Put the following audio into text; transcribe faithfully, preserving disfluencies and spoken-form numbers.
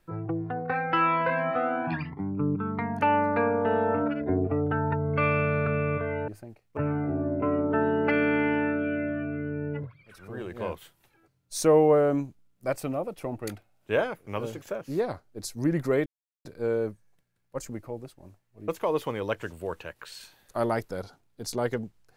You think? It's really close. Yeah. So um, that's another tone print. Yeah, another uh, success. Yeah, it's really great. Uh, what should we call this one? Let's call this one the Electric Vortex. I like that. It's like a